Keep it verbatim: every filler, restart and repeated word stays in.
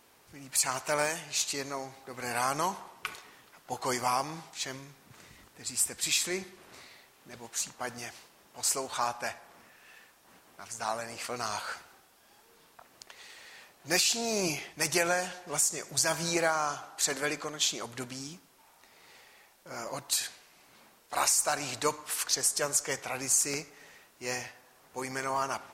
Milí přátelé, ještě jednou dobré ráno a pokoj vám všem, kteří jste přišli nebo případně posloucháte na vzdálených vlnách. Dnešní neděle vlastně uzavírá předvelikonoční období. Od prastarých dob v křesťanské tradici je pojmenována